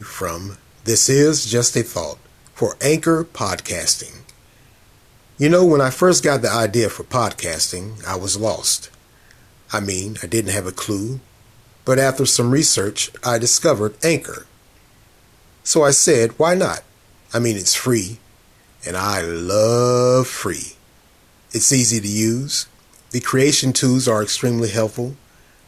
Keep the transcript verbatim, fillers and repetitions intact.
From This Is Just a Thought for Anchor Podcasting. You know, when I first got the idea for podcasting, I was lost. I mean, I didn't have a clue, but after some research, I discovered Anchor. So I said, why not? I mean, it's free, and I love free. It's easy to use. The creation tools are extremely helpful.